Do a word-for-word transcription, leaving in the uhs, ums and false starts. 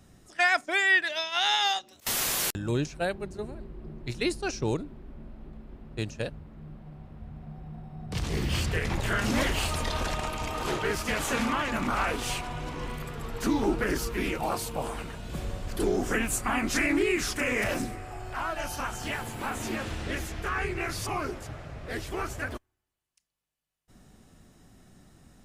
Treffeln! Ah. Lull schreiben und so weiter. Ich lese das schon. Den Chat. Ich denke nicht. Du bist jetzt in meinem Reich. Du bist wie Osborn. Du willst mein Genie stehlen. Alles, was jetzt passiert, ist deine Schuld. Ich wusste...